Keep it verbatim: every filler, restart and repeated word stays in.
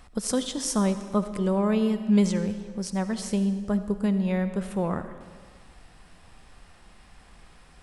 But such a sight of glory and misery was never seen by buccaneer before.